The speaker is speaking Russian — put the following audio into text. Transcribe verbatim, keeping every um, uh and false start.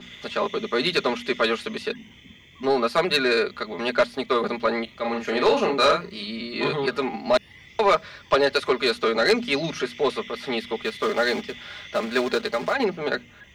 сначала предупредить о том, что ты пойдешь собеседовать. Ну, на самом деле, как бы, мне кажется, никто в этом плане никому ничего не должен, да, и uh-huh. это моя право понять, сколько я стою на рынке, и лучший способ оценить, сколько я стою на рынке, там, для вот этой компании, например,